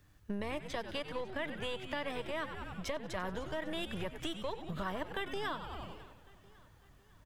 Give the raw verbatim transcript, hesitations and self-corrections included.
मैं चकित होकर देखता रह गया जब जादूगर ने एक व्यक्ति को गायब कर दिया।